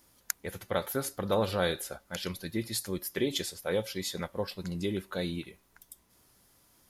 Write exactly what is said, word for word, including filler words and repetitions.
Этот процесс продолжается, о чем свидетельствуют встречи, состоявшиеся на прошлой неделе в Каире.